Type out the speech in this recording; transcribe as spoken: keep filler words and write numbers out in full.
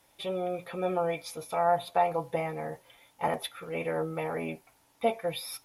The celebration commemorates the Star Spangled Banner and its creator, Mary Pickers.